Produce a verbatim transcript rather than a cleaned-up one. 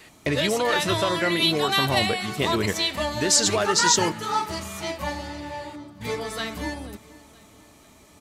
And if you want to work for the federal government, you can work from home, but you can't do it here. This is why this is so